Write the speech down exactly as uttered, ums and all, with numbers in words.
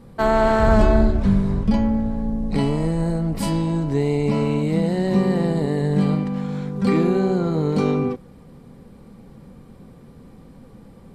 Into the end. Good.